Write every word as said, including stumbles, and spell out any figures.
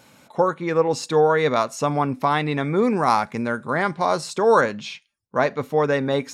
quirky little story about someone finding a moon rock in their grandpa's storage right before they make